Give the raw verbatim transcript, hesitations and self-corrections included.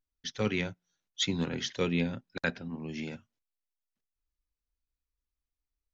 història, sinó la història la tecnologia.